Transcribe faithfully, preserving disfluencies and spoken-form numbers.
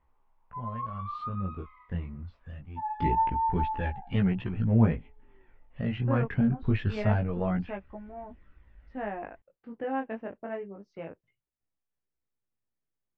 dwelling on some of the things that he did to push that image of him away, as you might try to push aside a large... O sea, ¿cómo, o sea, tú te vas a casar para divorciarte?